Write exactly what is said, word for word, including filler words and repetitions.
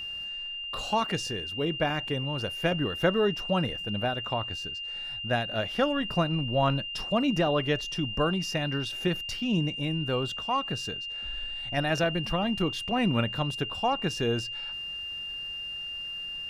caucuses way back in, what was that, February, February twentieth, the Nevada caucuses, that uh, Hillary Clinton won twenty delegates to Bernie Sanders' fifteen in those caucuses. And as I've been trying to explain when it comes to caucuses,